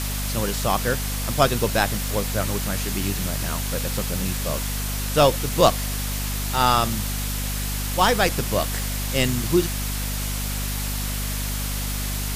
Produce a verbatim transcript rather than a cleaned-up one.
similar to soccer. I'm probably going to go back and forth because I don't know which one I should be using right now, but that's okay, I'm going to use both. So, the book. Um, why write the book? And who's